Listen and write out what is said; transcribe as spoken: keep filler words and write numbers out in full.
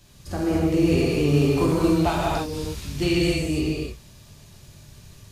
Justamente eh, con un impacto desde